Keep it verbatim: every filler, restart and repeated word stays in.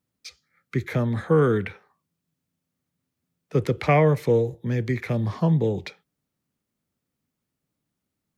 become heard, that the powerful may become humbled,